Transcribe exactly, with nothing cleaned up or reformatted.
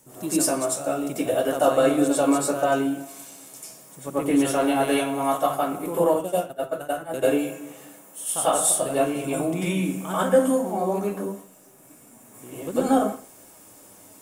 sama sekali, tidak ada tabayun sama sekali. Seperti misalnya ada yang mengatakan itu roja dapat dana dari dari Yahudi, ada tuh ngomong gitu. Ya, benar.